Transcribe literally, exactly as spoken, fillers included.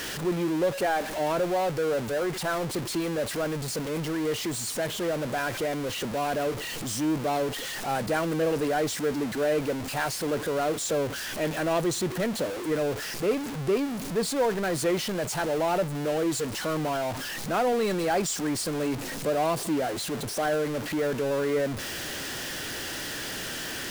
When you look at Ottawa, they're a very talented team that's run into some injury issues, especially on the back end with Shabbat out, Zub out, uh, down the middle of the ice, Ridley Gregg and Kastelic out. So, and, and obviously Pinto. You know, they've, they've, this is an organization that's had a lot of noise and turmoil, not only in the ice recently, but off the ice with the firing of Pierre Dorion.